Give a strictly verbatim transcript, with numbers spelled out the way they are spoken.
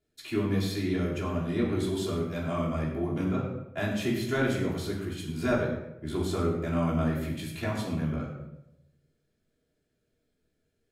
Secure Nest C E O John O'Neill, who's also an O M A board member, and Chief Strategy Officer Christian Zabek, who's also an O M A Futures Council member.